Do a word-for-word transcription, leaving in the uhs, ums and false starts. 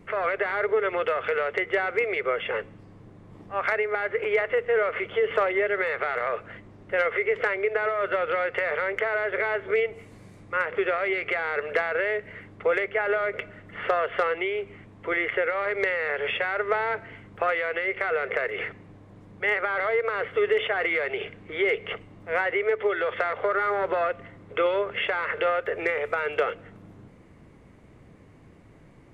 فاقد هر گونه مداخلات جوی می باشند. آخرین وضعیت ترافیکی سایر محورها: ترافیک سنگین در آزادراه تهران کرج قزوین، محدوده‌های گرمدره، پل کلاک، ساسانی، پلیس راه مهرشهر و پایانه کلانتری. محورهای مسدود شریانی: یک، قدیم پل دختر خرم‌آباد، دو، شهداد نهبندان.